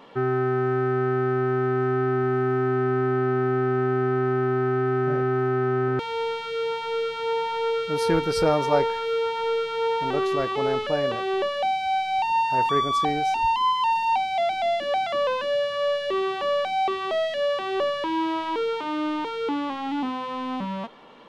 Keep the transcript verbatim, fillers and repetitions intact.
Let's see what this sounds like and looks like when I'm playing it. High frequencies.